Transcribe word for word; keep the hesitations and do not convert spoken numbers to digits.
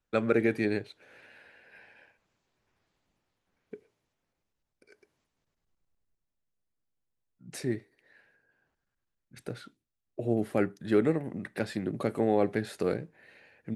el hambre que tienes. Sí, estás... Uf, al- yo no, casi nunca como al pesto, ¿eh?